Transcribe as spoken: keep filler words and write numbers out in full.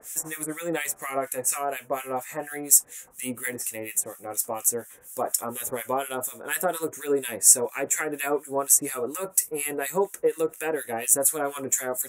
And it was a really nice product. I saw it. I bought it off Henry's, the greatest Canadian store. Not a sponsor, but um, that's where I bought it off of. And I thought it looked really nice. So I tried it out. We wanted to see how it looked. And I hope it looked better, guys. That's what I wanted to try out for